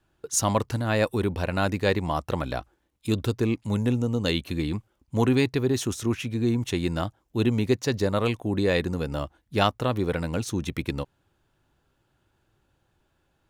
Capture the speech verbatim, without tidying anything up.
സമർത്ഥനായ ഒരു ഭരണാധികാരി മാത്രമല്ല, യുദ്ധത്തിൽ മുന്നിൽനിന്ന് നയിക്കുകയും മുറിവേറ്റവരെ ശുശ്രൂഷിക്കുകയും ചെയ്യുന്ന ഒരു മികച്ച ജനറൽ കൂടിയായിരുന്നുവെന്ന് യാത്രാവിവരണങ്ങൾ സൂചിപ്പിക്കുന്നു.